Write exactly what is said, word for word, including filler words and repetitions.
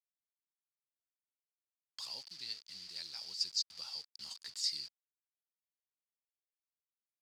Brauchen wir in der Lausitz überhaupt noch gezielt